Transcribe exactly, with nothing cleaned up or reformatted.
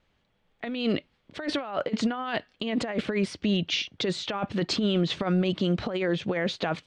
I mean, first of all, it's not anti-free speech to stop the teams from making players wear stuff